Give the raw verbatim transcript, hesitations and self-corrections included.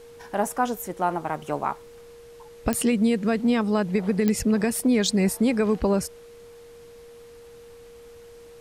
расскажет Светлана Воробьева. Последние два дня в Латвии выдались многоснежные. Снега выпало